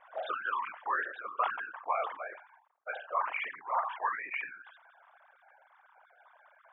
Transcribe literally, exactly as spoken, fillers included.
also known for its abundant wildlife, astonishing rock formations,